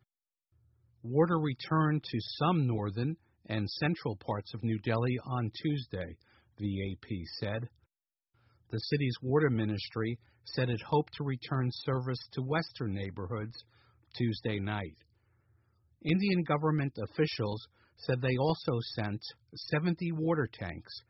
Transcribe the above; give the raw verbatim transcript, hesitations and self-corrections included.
Water returned to some northern and central parts of New Delhi on Tuesday, the A P said. The city's water ministry said it hoped to return service to western neighborhoods Tuesday night. Indian government officials said they also sent seventy water tanks